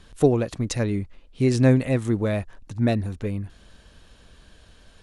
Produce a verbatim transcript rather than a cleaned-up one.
For let me tell you, he is known everywhere that men have been.